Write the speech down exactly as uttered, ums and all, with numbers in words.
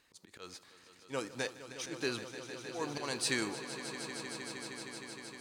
Because, you know, the, the truth is, Ward one and two